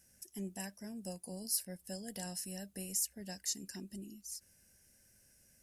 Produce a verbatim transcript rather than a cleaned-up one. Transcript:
and background vocals for Philadelphia-based production companies.